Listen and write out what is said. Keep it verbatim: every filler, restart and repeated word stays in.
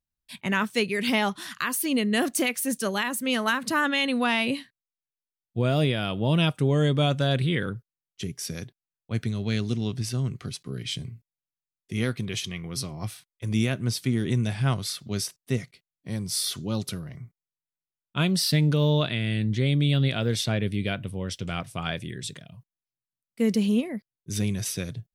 And I figured, hell, I seen enough Texas to last me a lifetime anyway. Well, yeah, won't have to worry about that here, Jake said, wiping away a little of his own perspiration. The air conditioning was off, and the atmosphere in the house was thick and sweltering. I'm single, and Jamie on the other side of you got divorced about five years ago. Good to hear, Zaina said,